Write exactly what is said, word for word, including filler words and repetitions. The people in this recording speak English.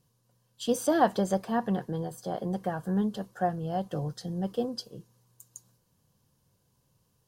She served as a cabinet minister in the government of Premier Dalton McGuinty.